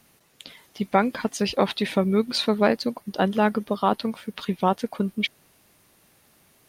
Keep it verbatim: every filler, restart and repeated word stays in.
Die Bank hat sich auf die Vermögensverwaltung und Anlageberatung für private Kunden spezialisiert.